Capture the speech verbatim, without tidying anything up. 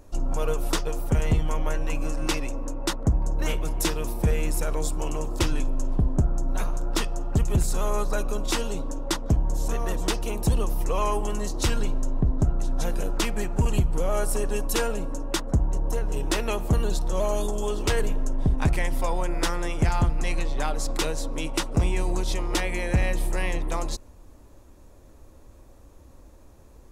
Motherfucker fame, all my niggas lit it. Never to the face, I don't smoke no Philly. Drip, drippin' sauce like I'm chilly. Set that Mickey to the floor when it's chilly. I got big big booty bras at the telly. And then up from the store who was ready. I can't fuck with none of y'all niggas, y'all disgust me. When you with your maggot ass friends, don't